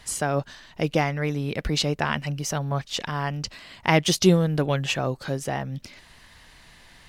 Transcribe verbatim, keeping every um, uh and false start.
So again, really appreciate that, and thank you so much. And uh, just doing the one show because um